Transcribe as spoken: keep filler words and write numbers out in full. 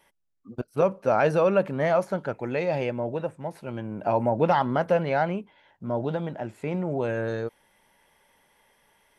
بالظبط، عايز اقول لك ان هي اصلا ككليه هي موجوده في مصر من، او موجوده عامه يعني، موجوده من ألفين